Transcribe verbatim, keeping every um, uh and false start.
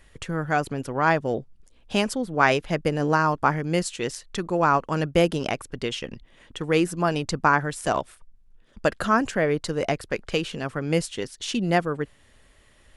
to her husband's arrival, Hansel's wife had been allowed by her mistress to go out on a begging expedition to raise money to buy herself. But contrary to the expectation of her mistress, she never returned.